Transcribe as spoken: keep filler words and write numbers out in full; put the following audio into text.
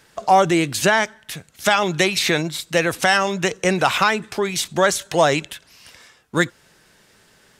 are the exact foundations that are found in the high priest's breastplate